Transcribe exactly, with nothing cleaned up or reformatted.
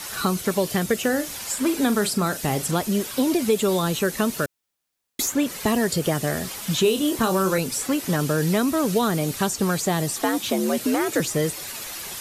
Comfortable temperature? Sleep Number smart beds let you individualize your comfort. Sleep better together. J D Power ranks Sleep Number number one in customer satisfaction with mattresses